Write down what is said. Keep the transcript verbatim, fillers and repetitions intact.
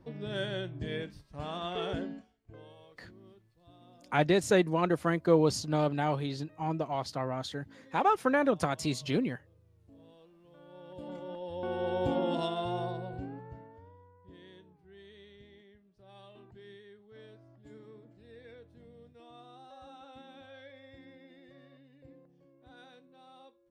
Then it's time. I did say Wander Franco was snubbed. Now he's on the All-Star roster. How about Fernando Tatis Junior?